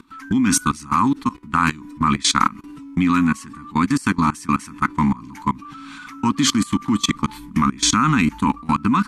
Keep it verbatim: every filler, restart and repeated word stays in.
Umjesto za auto daju mališanu. Milena se također saglasila sa takvom odlukom. Otišli su kući kod mališana i to odmah,